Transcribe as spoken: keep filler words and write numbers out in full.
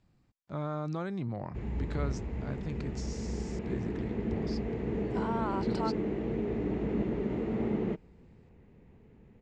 Uh, not anymore, because I think it's basically impossible. Ah, Just talk.